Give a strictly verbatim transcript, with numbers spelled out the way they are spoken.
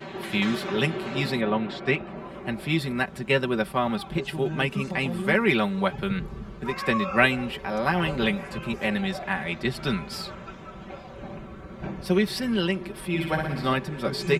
Fuse link using a long stick and fusing that together with a farmer's pitchfork, making a very long weapon with extended range, allowing Link to keep enemies at a distance. So we've seen Link fuse weapons and items like sticks